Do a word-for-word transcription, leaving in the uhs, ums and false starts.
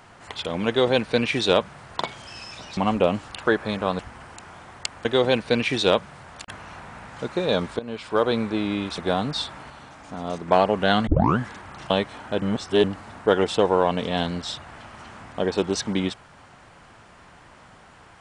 So I'm going to go ahead and finish these up. When I'm done, spray paint on the... I'm going to go ahead and finish these up. Okay, I'm finished rubbing these guns. Uh, the bottle down here, like I just did regular silver on the ends. Like I said, this can be used